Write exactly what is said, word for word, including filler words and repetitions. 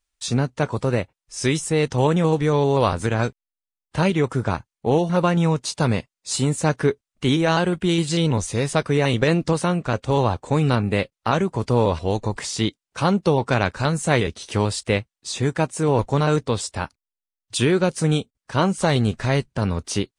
失ったことで、水性糖尿病を患う。体力が大幅に落ちため、新作、ティーアールピージー の制作やイベント参加等は困難であることを報告し、関東から関西へ帰郷して、就活を行うとした。じゅうがつに関西に帰った後、